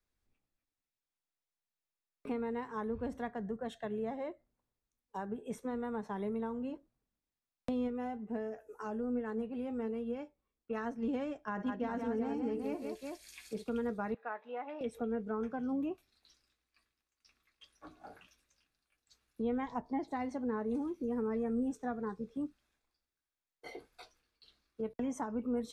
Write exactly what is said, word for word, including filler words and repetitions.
मैंने आलू को इस तरह कद्दूकश कर लिया है। अभी इसमें मैं मसाले मिलाऊंगी। ये मैं आलू मिलाने के लिए मैंने ये प्याज ली है, आधी प्याज मैंने लेके इसको मैंने बारीक काट लिया है। इसको मैं ब्राउन कर लूँगी। ये मैं अपने स्टाइल से बना रही हूँ, ये हमारी अम्मी इस तरह बनाती थी। ये पहली साबित मिर्च